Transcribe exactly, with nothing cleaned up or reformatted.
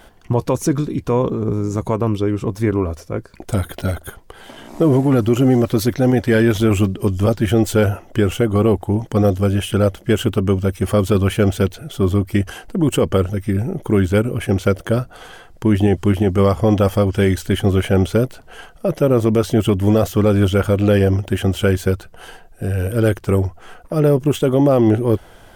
motocykl i to y, zakładam, że już od wielu lat, tak? Tak, tak. No w ogóle dużymi motocyklami to ja jeżdżę już od, od dwa tysiące pierwszego roku, ponad dwadzieścia lat. Pierwszy to był taki V Z osiemset Suzuki, to był chopper, taki cruiser osiemset. Później, później była Honda V T X tysiąc osiemset, a teraz obecnie już od dwunastu lat jeżdżę Harley'em tysiąc sześćset, e, Elektrą. Ale oprócz tego mam od